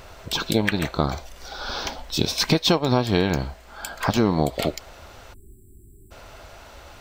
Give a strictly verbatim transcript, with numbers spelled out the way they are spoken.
찾기가 힘드니까 이제 스케치업은 사실 아주 뭐 고,